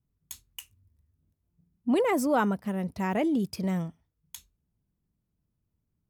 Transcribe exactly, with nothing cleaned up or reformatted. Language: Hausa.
Muna zuwa makaranta ran Litinin.